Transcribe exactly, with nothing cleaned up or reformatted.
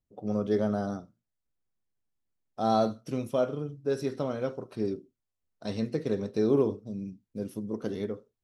como no llegan a, a triunfar de cierta manera porque hay gente que le mete duro en el fútbol callejero.